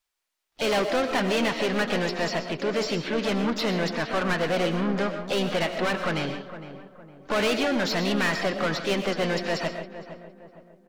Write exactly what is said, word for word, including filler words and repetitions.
El autor también afirma que nuestras actitudes influyen mucho en nuestra forma de ver el mundo e interactuar con él. Por ello nos anima a ser conscientes de nuestras actitudes.